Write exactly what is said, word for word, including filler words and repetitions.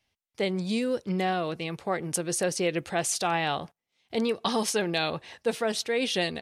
then you know the importance of Associated Press style. And you also know the frustration